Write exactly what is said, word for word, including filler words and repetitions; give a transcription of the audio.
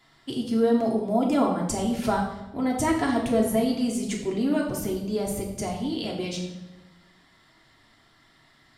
ikiwemo Umoja wa Mataifa unataka hatua zaidi zichukuliwe kusaidia sekta hii ya biashara.